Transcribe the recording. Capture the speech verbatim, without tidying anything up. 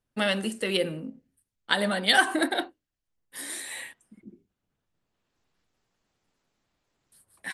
Me vendiste bien Alemania.